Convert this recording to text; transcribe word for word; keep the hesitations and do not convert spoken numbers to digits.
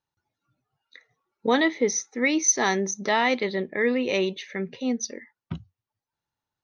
One of his three sons died at an early age from cancer.